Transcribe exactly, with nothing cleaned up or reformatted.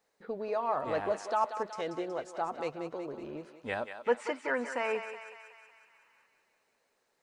who we are. Yeah. Like, let's stop pretending. Let's stop making believe. Yep. Let's sit here and say,